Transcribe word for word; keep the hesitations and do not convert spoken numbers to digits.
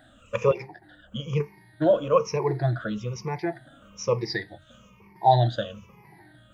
I feel like you, you know what you know what set would have gone crazy in this matchup? Sub disable. All I'm saying.